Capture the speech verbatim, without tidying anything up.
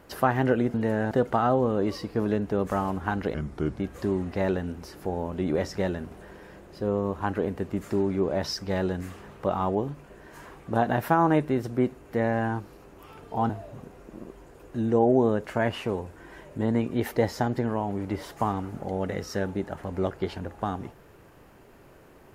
five hundred liters per hour is equivalent to around one hundred thirty-two gallons for the U S gallon. So one hundred thirty-two U S gallon per hour. But I found it is a bit uh, on lower threshold, meaning if there's something wrong with this pump or there's a bit of a blockage on the pump,